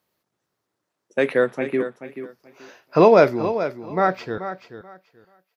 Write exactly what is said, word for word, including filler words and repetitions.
Take care. Thank you. Thank you. Hello everyone. Hello everyone. Mark here. Mark here.